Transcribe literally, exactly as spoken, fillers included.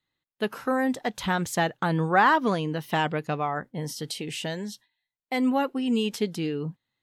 the current attempts at unraveling the fabric of our institutions, and what we need to do